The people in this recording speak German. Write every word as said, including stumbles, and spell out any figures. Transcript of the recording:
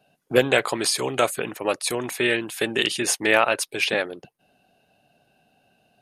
Wenn der Kommission dafür Informationen fehlen, finde ich es mehr als beschämend.